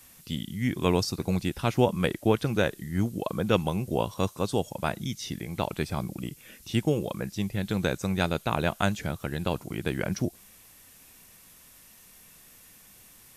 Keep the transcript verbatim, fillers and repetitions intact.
抵御俄罗斯的攻击。他说，美国正在与我们的盟国和合作伙伴一起领导这项努力，提供我们今天正在增加的大量安全和人道主义的援助。